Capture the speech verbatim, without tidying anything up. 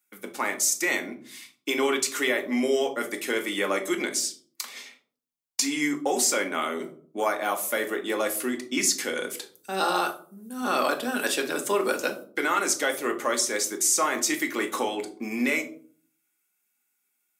of the plant stem in order to create more of the curvy yellow goodness. Do you also know why our favourite yellow fruit is curved? Uh, no, I don't. Actually, I've never thought about that. Bananas go through a process that's scientifically called neg...